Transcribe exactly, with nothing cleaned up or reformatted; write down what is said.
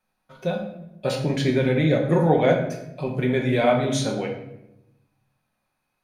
L'acte es consideraria prorrogat el primer dia hàbil següent.